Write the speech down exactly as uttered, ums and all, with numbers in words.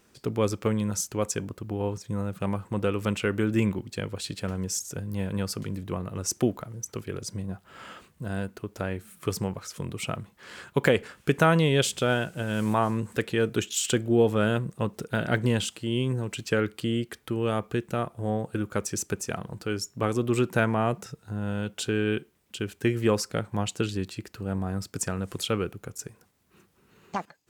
To była zupełnie inna sytuacja, bo to było rozwijane w ramach modelu venture buildingu, gdzie właścicielem jest nie, nie osoba indywidualna, ale spółka, więc to wiele zmienia tutaj w rozmowach z funduszami. Okej, okay. Pytanie jeszcze mam takie dość szczegółowe od Agnieszki, nauczycielki, która pyta o edukację specjalną. To jest bardzo duży temat. Czy, czy w tych wioskach masz też dzieci, które mają specjalne potrzeby edukacyjne? Tak,